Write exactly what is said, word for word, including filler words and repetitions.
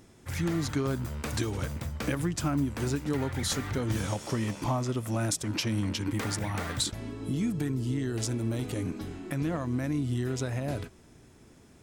Fuel's good, do it. Every time you visit your local Citgo, you help create positive, lasting change in people's lives. You've been years in the making, and there are many years ahead.